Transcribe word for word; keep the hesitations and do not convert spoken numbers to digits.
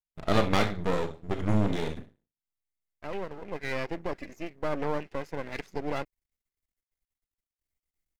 قلب معاك ب- بجنون يعني. اول ما بقول لك هي هتبدا تاذيك بقى، اللي هو انت مثلا عرفت تدور